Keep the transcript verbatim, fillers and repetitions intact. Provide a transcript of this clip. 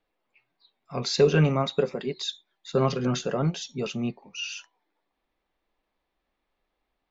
Els seus animals preferits són els rinoceronts i els micos.